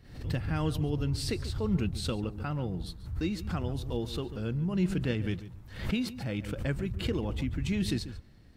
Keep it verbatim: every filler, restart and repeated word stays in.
to house more than six hundred solar panels. These panels also earn money for David. He's paid for every kilowatt he produces,